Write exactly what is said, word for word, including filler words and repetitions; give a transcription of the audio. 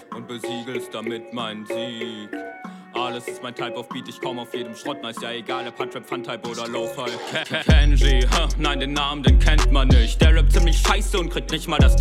und besiegelst damit meinen Sieg. Alles ist mein Type of Beat, ich komm auf jedem Schrott, nice, ja egal, ob Hard Rap, Fun-Type oder Lo-Fi. Kenji, huh, nein, den Namen, den kennt man nicht. Der rappt ziemlich scheiße und kriegt nicht mal das